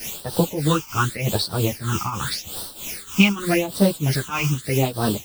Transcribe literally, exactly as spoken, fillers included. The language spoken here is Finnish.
ja koko Voikkaan tehdas ajetaan alas. Hieman vajaat seitsemänsataa ihmistä jäi vaille